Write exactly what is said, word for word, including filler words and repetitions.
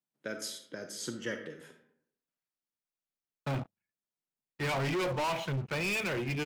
That's that's subjective. Uh, yeah, are you a Boston fan, or are you